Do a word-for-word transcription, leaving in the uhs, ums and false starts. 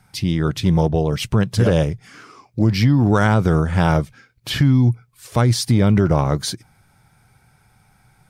T or T-Mobile or Sprint today, yep. would you rather have two feisty underdogs